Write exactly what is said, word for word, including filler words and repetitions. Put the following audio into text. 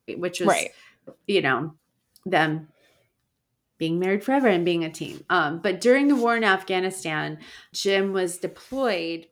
which is, right. you know, them being married forever and being a team. Um, but during the war in Afghanistan, Jim was deployed